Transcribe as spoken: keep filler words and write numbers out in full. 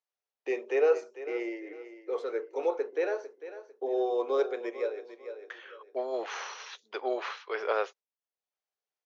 ¿Te enteras, eh, o sea, de cómo te enteras o no dependería de eso? Uf, de- uf, pues, ah,